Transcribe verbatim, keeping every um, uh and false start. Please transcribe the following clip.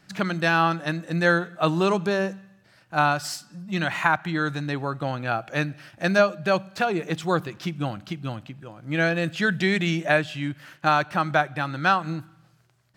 coming down, and, and they're a little bit, uh, you know, happier than they were going up. And and they'll they'll tell you it's worth it. Keep going, keep going, keep going. You know, and it's your duty as you uh, come back down the mountain